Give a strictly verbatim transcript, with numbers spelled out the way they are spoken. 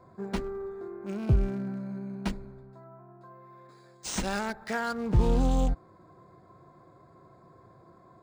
hmm, seakan bukan